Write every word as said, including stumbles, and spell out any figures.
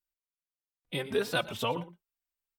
In this episode,